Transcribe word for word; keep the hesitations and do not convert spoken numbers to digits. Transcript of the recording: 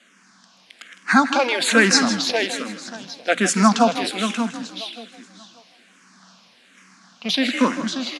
How can you say something that is not obvious? Not obvious? Do you see the point?